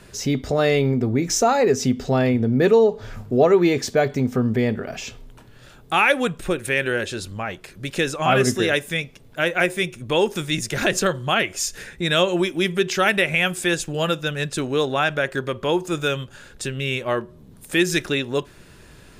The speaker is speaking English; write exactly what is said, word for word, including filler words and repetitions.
Is he playing the weak side? Is he playing the middle? What are we expecting from Van Der Esch? I would put Van Der Esch as Mike because honestly, I, I think I, I think both of these guys are Mikes. You know, we we've been trying to ham fist one of them into Will linebacker, but both of them to me are physically look